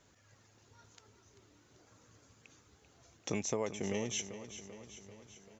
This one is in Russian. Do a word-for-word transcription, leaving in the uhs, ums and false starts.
танцевать умеешь